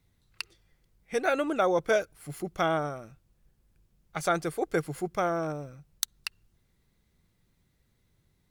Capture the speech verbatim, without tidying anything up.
Henanom na wope fufu pa. Asantefo pe fufu pa.